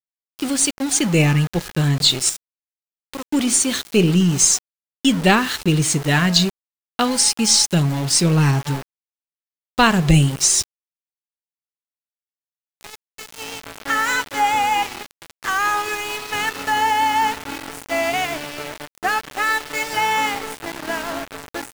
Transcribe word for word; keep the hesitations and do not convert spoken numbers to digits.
que você considera importantes. Procure ser feliz e dar felicidade aos que estão ao seu lado. Parabéns!